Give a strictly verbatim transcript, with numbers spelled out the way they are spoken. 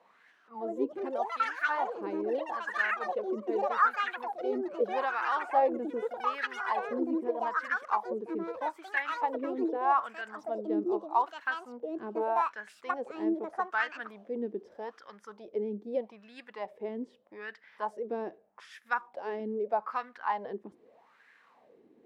Musik kann auf jeden Fall heilen, also da würde ich auf jeden Fall definitiv mitgehen. Ich würde aber auch sagen, dass das Leben als Musikerin natürlich auch ein bisschen stressig sein kann hier und da und dann muss man wieder auch aufpassen, aber das Ding ist einfach, sobald man die Bühne betritt und so die Energie und die Liebe der Fans spürt, das überschwappt einen, überkommt einen einfach